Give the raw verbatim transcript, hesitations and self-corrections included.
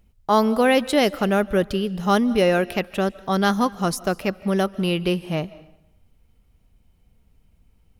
অংগৰাজ্য এখনৰ প্ৰতি ধন ব্যয়ৰ ক্ষেত্ৰত অনাহক হস্তক্ষেপমূলক নিৰ্দেশহে